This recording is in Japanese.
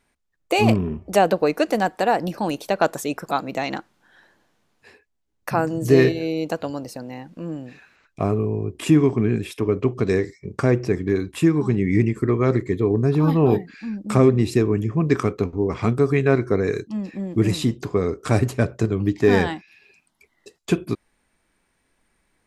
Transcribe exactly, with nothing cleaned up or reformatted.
で、うん。じゃあどこ行くってなったら日本行きたかったし行くかみたいな感で、じだと思うんですよね。うん。あの、中国の人がどっかで書いてたけど、中国にユニクロがあるけど、同じものをはいはい。うんうんうん。買うにしても日本で買った方が半額になるからうんうんうん。嬉しいとか書いてあったのを見て、はい。ちょっと